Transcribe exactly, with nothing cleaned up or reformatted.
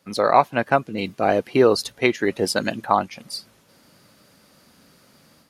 are often accompanied by appeals to patriotism and conscience.